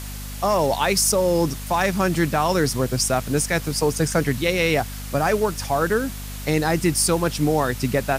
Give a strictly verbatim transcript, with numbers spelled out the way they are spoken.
oh, I sold five hundred dollars worth of stuff and this guy sold six hundred. Yeah, yeah, yeah. But I worked harder and I did so much more to get that